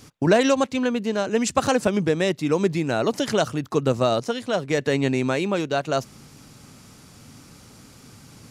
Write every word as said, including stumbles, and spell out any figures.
אולי לא מתאים למדינה. למשפחה לפעמים באמת היא לא מדינה, לא צריך להחליט כל דבר, צריך להרגיע את העניינים, האמא יודעת לעשות